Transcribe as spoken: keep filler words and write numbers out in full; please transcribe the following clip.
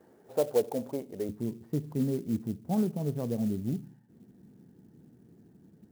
Ça, pour être compris, eh bien, il faut s'exprimer, il faut prendre le temps de faire des rendez-vous.